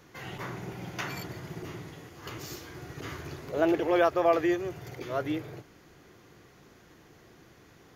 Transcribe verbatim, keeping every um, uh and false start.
Lung चुकलो हथ वल दी ला दिए।